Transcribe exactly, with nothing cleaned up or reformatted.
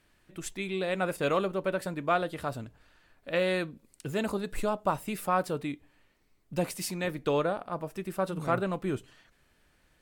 του στυλ ένα δευτερόλεπτο, πέταξαν την μπάλα και χάσανε. Ε, δεν έχω δει πιο απαθή φάτσα ότι εντάξει τι συνέβη τώρα από αυτή τη φάτσα ναι. του Harden, ο οποίος